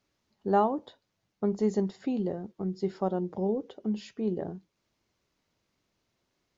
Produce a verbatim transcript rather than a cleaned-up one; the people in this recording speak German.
Laut, und sie sind viele, und sie fordern Brot und Spiele.